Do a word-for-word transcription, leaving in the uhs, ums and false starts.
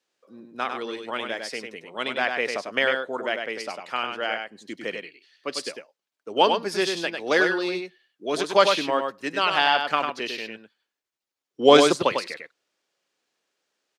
not really. Running back, same thing. Running back based off of merit, quarterback based off contract and stupidity. But still, the one position that glaringly was a question mark, did not have competition, was the place kicker.